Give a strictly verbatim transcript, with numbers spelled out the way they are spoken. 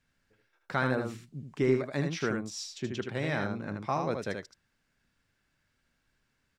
kind of gave entrance to Japan and politics.